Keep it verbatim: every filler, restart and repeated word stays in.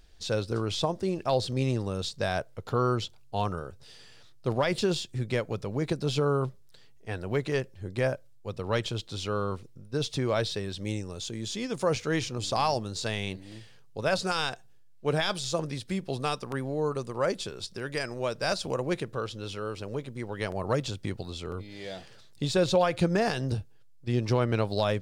It says there is something else meaningless that occurs on earth. The righteous who get what the wicked deserve, and the wicked who get what the righteous deserve. This too, I say, is meaningless. So you see the frustration of Solomon saying, mm-hmm. well, that's not what happens to some of these people is not the reward of the righteous. They're getting what, that's what a wicked person deserves, and wicked people are getting what righteous people deserve. Yeah. He says, so I commend the enjoyment of life